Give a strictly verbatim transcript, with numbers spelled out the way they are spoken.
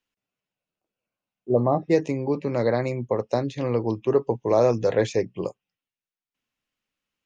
La màfia ha tingut una gran importància en la cultura popular del darrer segle.